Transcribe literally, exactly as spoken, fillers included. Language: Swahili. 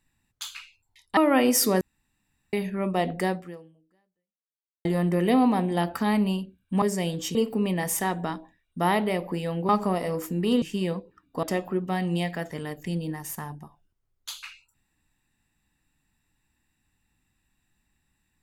Rais wa Robert Gabriel Mugabe aliondolewa mamlakani mwezi Aprili kumi na saba baada ya kuiongoza mwaka wa elfu mbili hiyo kwa takriban miaka thelathini na saba.